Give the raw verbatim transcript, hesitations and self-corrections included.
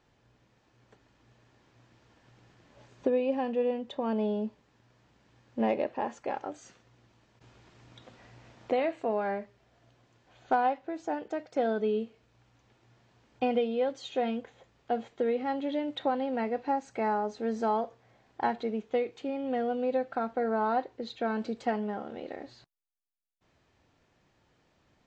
three hundred twenty megapascals. Therefore, five percent ductility and a yield strength of three hundred twenty megapascals result after the thirteen millimeter copper rod is drawn to ten millimeters.